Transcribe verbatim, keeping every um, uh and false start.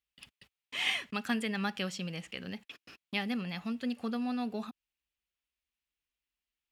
まあ完全な負け惜しみですけどね。いやでもね、本当に子供のご飯